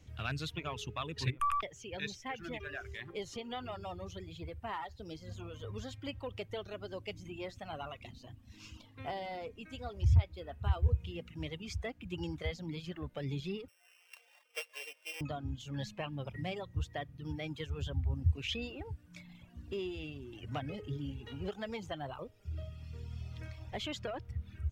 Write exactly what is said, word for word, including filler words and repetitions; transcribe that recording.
Abans d'explicar el sopar li podria... Sí, sí el és, missatge... És una mica llarg, eh? És, no, no, no, no us el llegiré pas, només és, us, us explico el que té el rebedor aquests dies de Nadal a casa. Eh, I tinc el missatge de Pau, aquí a primera vista, que tinc interès en llegir-lo per llegir. Doncs una espelma vermella al costat d'un nen Jesús amb un coixí i, bueno, i, i ornaments de Nadal. Això és tot.